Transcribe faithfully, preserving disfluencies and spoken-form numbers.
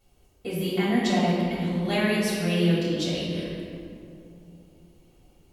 is the energetic and hilarious radio D J